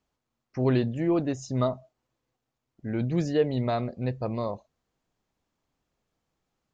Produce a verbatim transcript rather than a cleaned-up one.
Pour les duodécimains, le douzième imam n'est pas mort.